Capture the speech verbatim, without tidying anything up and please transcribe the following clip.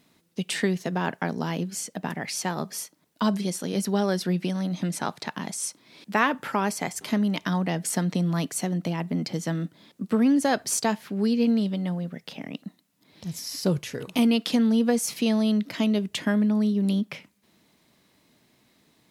the truth about our lives, about ourselves, obviously, as well as revealing himself to us. That process coming out of something like Seventh-day Adventism brings up stuff we didn't even know we were carrying. That's so true. And it can leave us feeling kind of terminally unique.